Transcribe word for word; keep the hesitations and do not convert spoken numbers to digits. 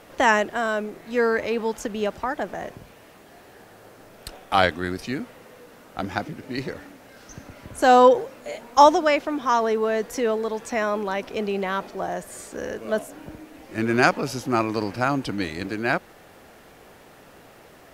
that um, you're able to be a part of it. I agree with you. I'm happy to be here. So all the way from Hollywood to a little town like Indianapolis. It must... Indianapolis is not a little town to me. Indianapolis